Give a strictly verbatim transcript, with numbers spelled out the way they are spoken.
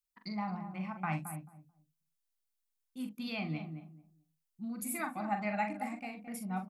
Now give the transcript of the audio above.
la bandeja paisa. Y tiene muchísimas cosas. De verdad que te vas a quedar impresionado